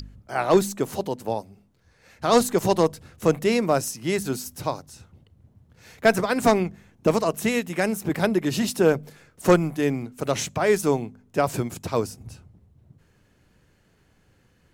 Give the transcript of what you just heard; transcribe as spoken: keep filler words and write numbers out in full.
herausgefordert waren. Herausgefordert von dem, was Jesus tat. Ganz am Anfang, da wird erzählt die ganz bekannte Geschichte von, den, von der Speisung der fünftausend.